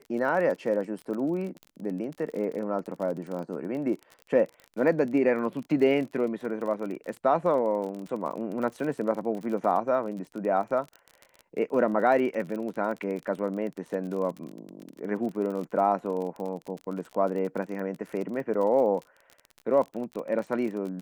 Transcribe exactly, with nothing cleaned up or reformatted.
in area c'era giusto lui dell'Inter e, e un altro paio di giocatori, quindi cioè non è da dire erano tutti dentro e mi sono ritrovato lì, è stata insomma un, un'azione sembrata proprio pilotata, quindi studiata, e ora magari è venuta anche casualmente essendo il recupero inoltrato con, con, con le squadre praticamente ferme, però, però appunto era salito il